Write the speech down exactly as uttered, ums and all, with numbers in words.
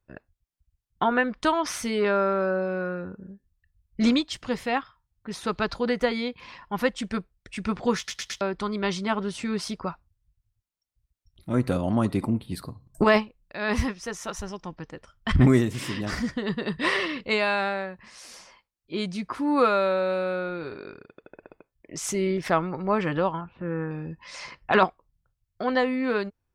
en même temps, c'est... Euh... Limite, je préfère que ce soit pas trop détaillé. En fait, tu peux, tu peux projeter euh, ton imaginaire dessus aussi, quoi. Ah oui, t'as vraiment été conquise, quoi. Ouais, euh, ça, ça, ça s'entend peut-être. Oui, c'est bien. et, euh, et du coup, euh, c'est... Enfin, moi, j'adore. Hein. Euh... Alors, on a eu... Euh,